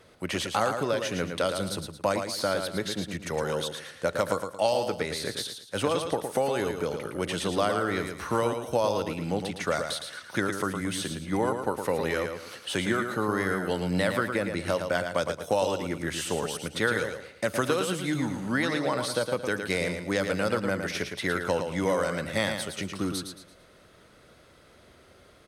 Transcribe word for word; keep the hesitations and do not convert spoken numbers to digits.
which is our collection of dozens of bite-sized mixing tutorials that cover all the basics, as well as Portfolio Builder, which is a library of pro-quality multi-tracks cleared for use in your portfolio, so your career will never again be held back by the quality of your source material. And for those of you who really want to step up their game, we have another membership tier called U R M Enhanced, which includes